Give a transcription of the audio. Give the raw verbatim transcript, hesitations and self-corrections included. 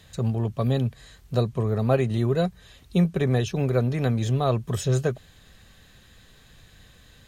desenvolupament del programari lliure imprimeix un gran dinamisme al procés de